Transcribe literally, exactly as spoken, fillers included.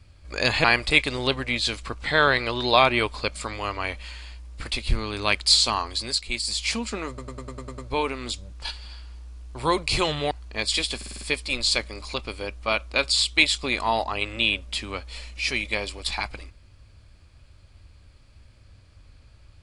I'm taking the liberties of preparing a little audio clip from one of my particularly liked songs. In this case, it's Children of Bodom's Roadkill More. And it's just a fifteen second clip of it, but that's basically all I need to uh, show you guys what's happening.